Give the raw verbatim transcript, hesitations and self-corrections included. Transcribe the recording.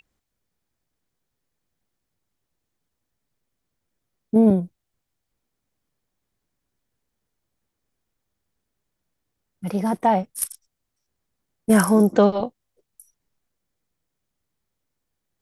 うん。ありがたい。いや、本当。